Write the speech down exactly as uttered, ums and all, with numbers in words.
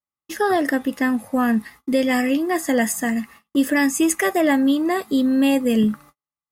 Hijo del capitán Juan de la Reina Salazar y Francisca de la Mina y Medel.